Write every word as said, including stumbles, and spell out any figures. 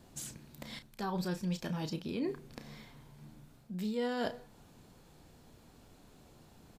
Darum soll es nämlich dann heute gehen. Wir